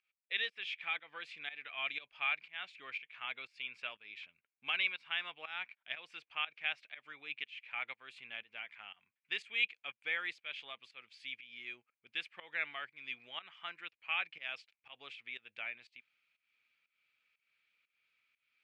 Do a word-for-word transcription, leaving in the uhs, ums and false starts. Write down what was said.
It is the Chicagoverse United audio podcast, your Chicago scene salvation. My name is Jaime Black. I host this podcast every week at Chicagoverse United dot com. This week, a very special episode of C V U, with this program marking the one hundredth podcast published via the Dynasty